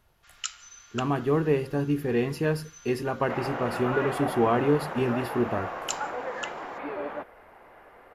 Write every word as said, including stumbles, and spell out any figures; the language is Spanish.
La mayor de estas diferencias es la participación de los usuarios y el disfrutar.